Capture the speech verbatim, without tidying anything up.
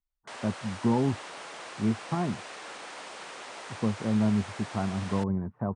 that grows with time. Of course, and then you can see time ongoing and it's healthy.